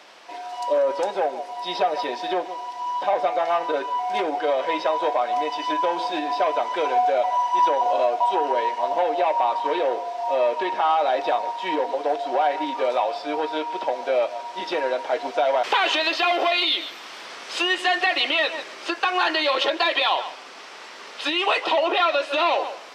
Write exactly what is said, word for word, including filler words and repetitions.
呃，种种迹象显示，就套上刚刚的六个黑箱做法里面，其实都是校长个人的一种呃作为，然后要把所有呃对他来讲具有某种阻碍力的老师或是不同的意见的人排除在外。大学的校务会议，师生在里面是当然的有权代表，只因为投票的时候。